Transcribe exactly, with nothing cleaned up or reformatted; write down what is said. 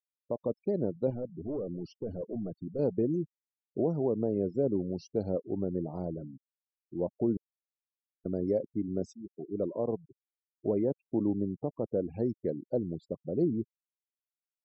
فقد كان الذهب هو مشتهى أمة بابل، وهو ما يزال مشتهى أمم العالم. وقلت لما يأتي المسيح إلى الأرض ويدخل منطقة الهيكل المستقبلي